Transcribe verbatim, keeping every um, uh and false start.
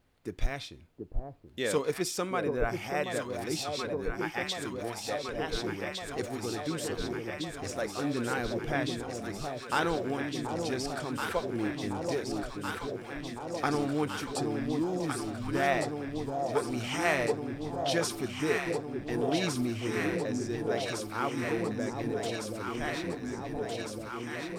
The passion. The passion. Yeah. So if it's somebody yeah. that I had that relationship with, that I actually want that passion with, if we're gonna do something, it's like undeniable passion. It's like I don't want you to just come fuck me in this. I don't want you to lose that what we had just for this and leave me here as if like I'll be going back in the case for passion.